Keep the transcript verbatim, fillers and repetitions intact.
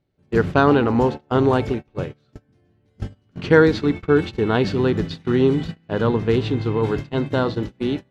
They are found in a most unlikely place. Precariously perched in isolated streams at elevations of over ten thousand feet